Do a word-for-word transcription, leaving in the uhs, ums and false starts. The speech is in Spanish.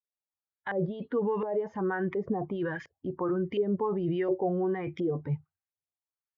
Allí tuvo varias amantes nativas y por un tiempo vivió con una etíope.